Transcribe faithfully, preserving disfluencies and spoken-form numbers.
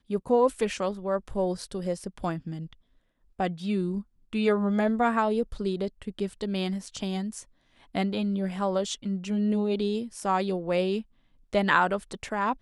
Your co-officials were opposed to his appointment. But you, do you remember how you pleaded to give the man his chance, and in your hellish ingenuity saw your way then out of the trap?